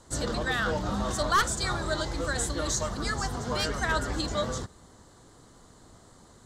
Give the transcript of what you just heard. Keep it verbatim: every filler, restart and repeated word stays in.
hit the ground. So last year we were looking for a solution. When you're with big crowds of people,